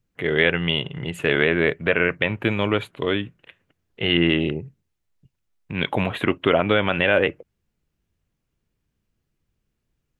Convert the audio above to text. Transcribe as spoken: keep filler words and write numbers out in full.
que ver mi, mi C V. De, de repente no lo estoy eh, n- como estructurando de manera de